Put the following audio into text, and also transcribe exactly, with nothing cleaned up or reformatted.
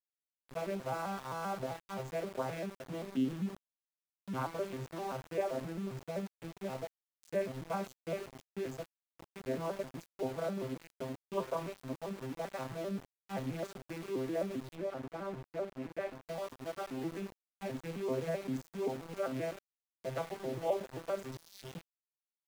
Validada a zero quarenta no P I B. Na projeção a tela número sete enviada. Segue mais tempo de mesa. Denota que os cobradores estão totalmente no controle da carrega. A linha superior é a medida canal que é o critério ponto da nuvem. A inferior é a inicio o julgamento. É da como volta para fazer.